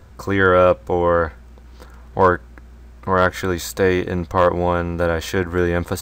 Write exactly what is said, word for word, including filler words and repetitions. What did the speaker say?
clear up or or or actually state in part one that I should really emphasize